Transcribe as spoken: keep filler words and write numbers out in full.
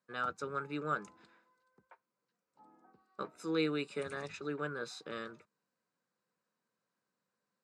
Now it's a one v one. Hopefully we can actually win this, and